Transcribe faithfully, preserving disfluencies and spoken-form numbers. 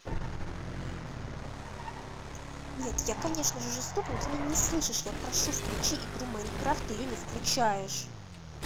Нет, я, конечно же, жестока, но ты меня не слышишь. Я прошу, включи игру Майнкрафт, ты ее не включаешь.